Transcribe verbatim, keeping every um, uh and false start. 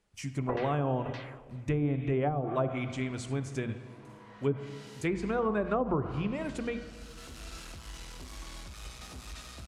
that you can rely on day in, day out, like a Jameis Winston. With Taysom Hill in that number, he managed to make